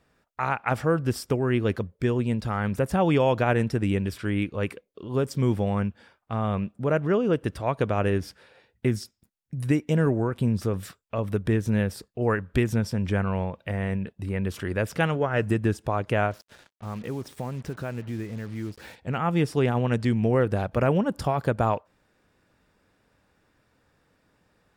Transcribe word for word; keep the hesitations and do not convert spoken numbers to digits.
I, I've heard this story like a billion times. That's how we all got into the industry. Like, let's move on. Um, what I'd really like to talk about is is the inner workings of of the business or business in general and the industry. That's kind of why I did this podcast. Um, it was fun to kind of do the interviews, and obviously I want to do more of that, but I want to talk about